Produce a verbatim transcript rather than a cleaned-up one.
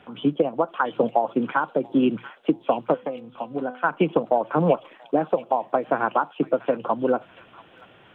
ชี้แจงว่าไทยส่งออกสินค้าไปจีน สิบสองเปอร์เซ็นต์ ของมูลค่าที่ส่งออกทั้งหมดและส่งออกไปสหรัฐ สิบเปอร์เซ็นต์ ของมูลค่า